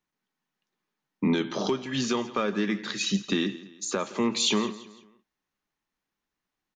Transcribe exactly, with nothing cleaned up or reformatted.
Ne produisant pas d'électricité, sa fonction